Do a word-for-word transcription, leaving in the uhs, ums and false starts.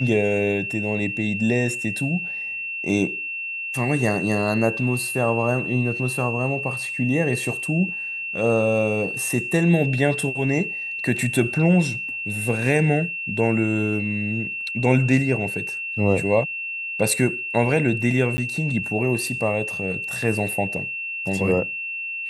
euh, t'es dans les pays de l'Est et tout. Et enfin, ouais, il y a, il y a un atmosphère vraiment, une atmosphère vraiment particulière et surtout, euh, c'est tellement bien tourné que tu te plonges vraiment dans le, dans le délire en fait. Tu Ouais, vois? Parce que en vrai, le délire viking, il pourrait aussi paraître euh, très enfantin. En c'est vrai. vrai.